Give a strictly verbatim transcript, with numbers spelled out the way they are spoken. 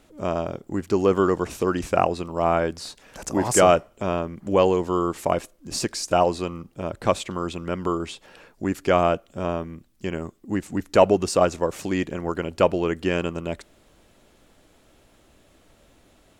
Uh, we've delivered over thirty thousand rides. That's we've awesome. got um, well over five, six thousand uh, customers and members. We've got, um, you know, we've we've doubled the size of our fleet, and we're going to double it again in the next